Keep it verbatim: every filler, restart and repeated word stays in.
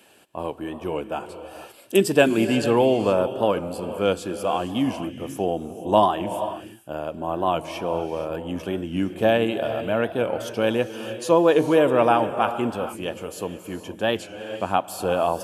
I hope you enjoyed that. Incidentally, these are all the poems and verses that I usually perform live. Uh, my live show uh, usually in the U K, uh, America, Australia. So if we're ever allowed back into a theatre at some future date, perhaps uh, I'll